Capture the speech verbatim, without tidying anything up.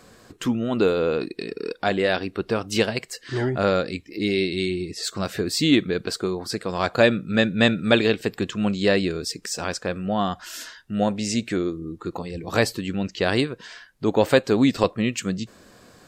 tout le monde euh, allait à Harry Potter direct, oui. euh, et, et, et c'est ce qu'on a fait aussi, parce qu'on sait qu'on aura quand même, même, même malgré le fait que tout le monde y aille, c'est que ça reste quand même moins, moins busy que, que quand il y a le reste du monde qui arrive. Donc en fait, oui, trente minutes, je me dis